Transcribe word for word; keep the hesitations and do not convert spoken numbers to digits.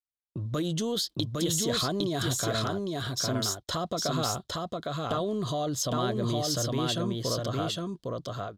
बैजूस् इत्यस्य हान्याः कारणात् संस्थापकः स्थापकः टाउन् हाल् समागमे सर्वेषां पुरतः